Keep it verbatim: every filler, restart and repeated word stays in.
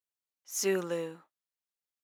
Zulu.